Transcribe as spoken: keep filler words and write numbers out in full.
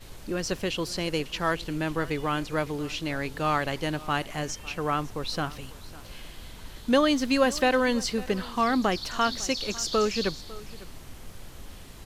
U S officials say they've charged a member of Iran's Revolutionary Guard, identified as Shahram Safi. Millions of U S veterans who've been harmed by toxic exposure to